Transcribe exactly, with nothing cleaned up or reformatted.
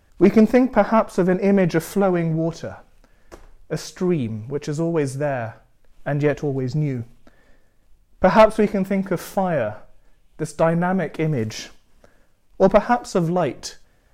We can think perhaps of an image of flowing water, a stream which is always there and yet always new. Perhaps we can think of fire, this dynamic image, or perhaps of light,